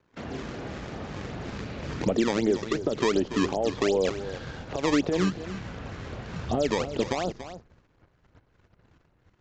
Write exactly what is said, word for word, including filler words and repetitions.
Martina Hingis ist natürlich die haushohe Favoritin. Also, das war's.